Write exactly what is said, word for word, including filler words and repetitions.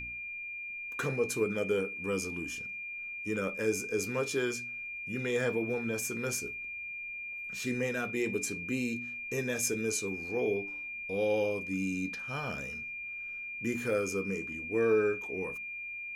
come up to another resolution. You know, as as much as you may have a woman that's submissive, she may not be able to be in that submissive role all the time because of maybe work or